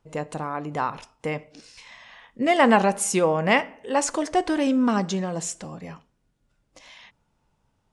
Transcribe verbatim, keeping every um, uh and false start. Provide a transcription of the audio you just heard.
teatrali d'arte. Nella narrazione, l'ascoltatore immagina la storia.